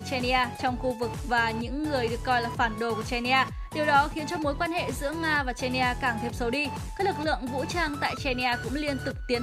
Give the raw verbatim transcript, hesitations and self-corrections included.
Chechnya trong khu vực và những người được coi là phản đồ của Chechnya. Điều đó khiến cho mối quan hệ giữa Nga và Chechnya càng thêm xấu đi. Các lực lượng vũ trang tại Chechnya cũng liên tục tiến